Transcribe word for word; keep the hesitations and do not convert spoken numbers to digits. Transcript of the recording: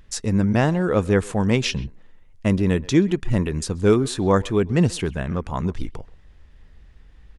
in the manner of their formation, and in a due dependence of those who are to administer them upon the people.